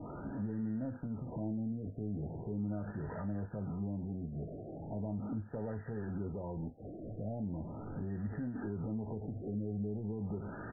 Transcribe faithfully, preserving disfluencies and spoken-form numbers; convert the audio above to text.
Yeminler çünkü kanuni şeydir, teminat yok, anayasal güvenliğidir. Adam iç savaşa göze almış, tamam mı? E, bütün e, demokratik önerileri reddetmiş.